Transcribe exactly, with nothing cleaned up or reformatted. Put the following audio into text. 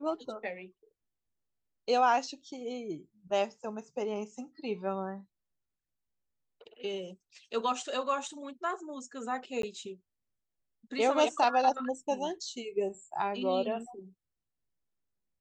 Voltou. Eu acho que deve ser uma experiência incrível, né? É. Eu gosto, eu gosto muito das músicas da Kate. Eu Principalmente quando gostava das ela músicas assim. antigas, agora Isso.